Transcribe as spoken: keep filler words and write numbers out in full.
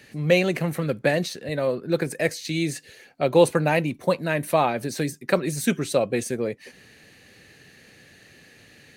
mainly come from the bench. You know, look at his X G's, uh, goals per ninety, point nine five. So he's he's a super sub basically.